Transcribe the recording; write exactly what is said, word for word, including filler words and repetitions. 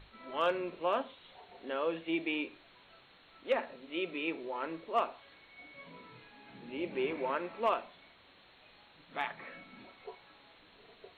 one plus? No, Z B... Yeah, Z B one plus. Z B one plus. Back.